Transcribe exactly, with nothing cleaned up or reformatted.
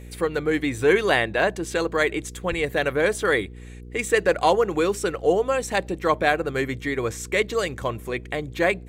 from the movie Zoolander to celebrate its twentieth anniversary. He said that Owen Wilson almost had to drop out of the movie due to a scheduling conflict, and Jake